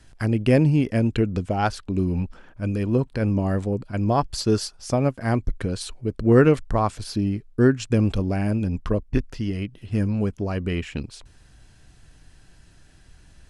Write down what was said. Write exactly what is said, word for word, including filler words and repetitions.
And again he entered the vast gloom, and they looked and marveled, and Mopsus, son of Ampycus, with word of prophecy, urged them to land and propitiate him with libations.